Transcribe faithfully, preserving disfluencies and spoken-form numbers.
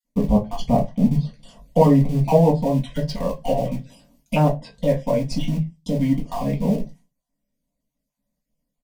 the podcast platforms, or you can follow us on Twitter on at F Y T W I O.